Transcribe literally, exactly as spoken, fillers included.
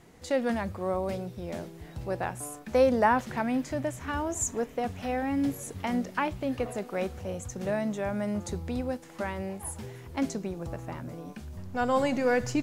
Children are growing here with us. They love coming to this house with their parents, and I think it's a great place to learn German, to be with friends and to be with the family. Not only do our teachers